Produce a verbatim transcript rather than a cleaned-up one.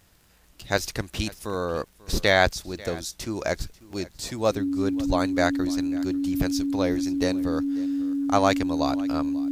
has to compete for stats with those two ex with two other good linebackers and good defensive players in Denver. I like him a lot. Um,